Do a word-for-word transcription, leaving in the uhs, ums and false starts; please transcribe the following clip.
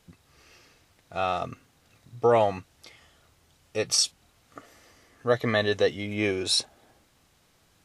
um, brome, it's recommended that you use